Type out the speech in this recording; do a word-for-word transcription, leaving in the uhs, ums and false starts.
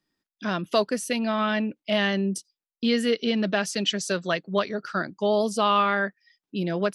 um, focusing on? And is it in the best interest of like what your current goals are? You know, what's